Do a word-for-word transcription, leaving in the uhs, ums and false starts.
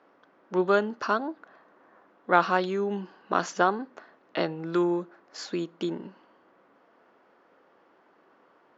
Ruben Pang, Rahayu Mahzam and Lu Suitin.